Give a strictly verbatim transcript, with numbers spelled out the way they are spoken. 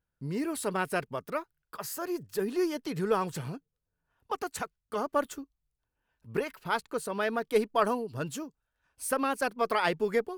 मेरो समाचारपत्र कसरी जहिले यति ढिलो आउँछ हँ? म त छक्क पर्छु। ब्रेकफास्टको समयमा केही पढौँ भन्छु, समाचारपत्र आइपुगे पो!